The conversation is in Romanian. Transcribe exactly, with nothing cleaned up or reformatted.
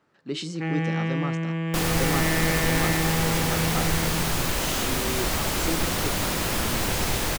Le și zic, uite, avem asta, avem asta, avem asta, avem asta. Și sunt